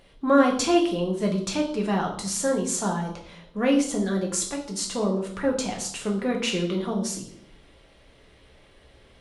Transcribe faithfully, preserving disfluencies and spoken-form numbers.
My taking the detective out to Sunnyside raised an unexpected storm of protest from Gertrude and Halsey.